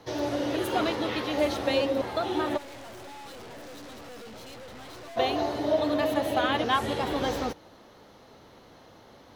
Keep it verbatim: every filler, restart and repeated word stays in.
Principalmente no que diz respeito, tanto nas orientações, questões preventivas, mas também, quando necessário, na aplicação das sanções.